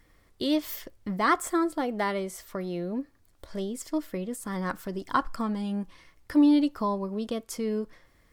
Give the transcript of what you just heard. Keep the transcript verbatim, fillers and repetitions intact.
If that sounds like that is for you, please feel free to sign up for the upcoming community call where we get to